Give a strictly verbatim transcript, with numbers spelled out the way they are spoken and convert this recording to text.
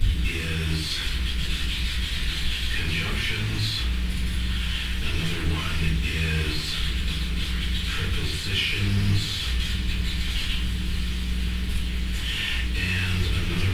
is conjunctions. Another one is prepositions.